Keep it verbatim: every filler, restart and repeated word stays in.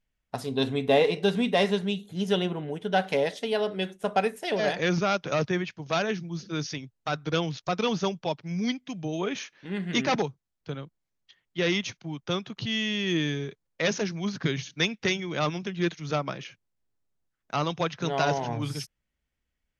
Assim, dois mil e dez, em dois mil e dez, dois mil e quinze eu lembro muito da Kesha e ela meio que desapareceu, É, né? exato. Ela teve, tipo, várias músicas, assim, padrão, padrãozão pop muito boas e Uhum. acabou, entendeu? E aí, tipo, tanto que essas músicas nem tem, ela não tem direito de usar mais. Ela não pode cantar essas músicas. Nossa.